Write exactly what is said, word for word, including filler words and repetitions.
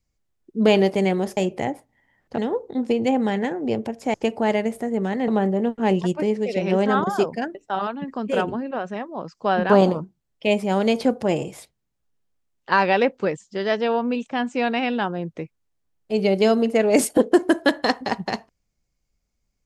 Bueno, tenemos caitas, ¿no? Un fin de semana bien parchado. Hay que cuadrar esta semana, tomándonos Ah, alguito pues y si quieres escuchando el buena sábado, música. el sábado nos encontramos Sí. y lo hacemos, cuadramos. Bueno, que sea un hecho, pues. Hágale pues, yo ya llevo mil canciones en la mente. Y yo llevo mi cerveza.